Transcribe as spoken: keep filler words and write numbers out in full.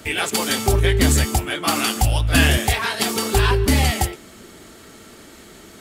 Pilas con el Jorge que se come el marranote.